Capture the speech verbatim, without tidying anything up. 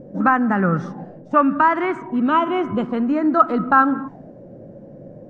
Vándalos. Son padres y madres defendiendo el pan